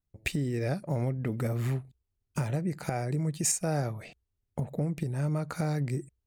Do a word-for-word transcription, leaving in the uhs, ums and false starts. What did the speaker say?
Omupiira omuddugavu alabika ali mu kisaawe okumpi n'amaka ge.